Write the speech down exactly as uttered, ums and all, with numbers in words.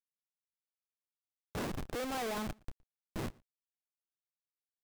Ты моя.